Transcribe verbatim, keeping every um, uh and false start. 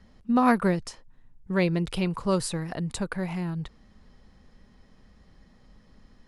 Margaret! Raymond came closer and took her hand.